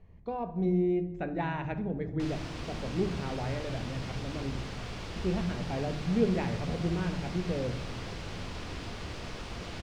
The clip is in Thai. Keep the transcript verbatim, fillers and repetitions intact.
ก็มีสัญญาครับที่ผมไปคุยกับกับลูกค้าไว้อะไรแบบนี้ครับแล้วมันคือถ้าหายไปแล้วเรื่องใหญ่ครับขอบคุณมากนะครับที่เจอ